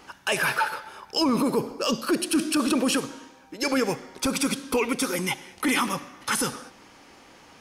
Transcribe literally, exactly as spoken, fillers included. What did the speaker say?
아이고 아이고 아이고 어이구 어, 그 저, 저기 좀 보시오. 여보 여보 저기 저기 돌부처가 있네. 그래 한번 가서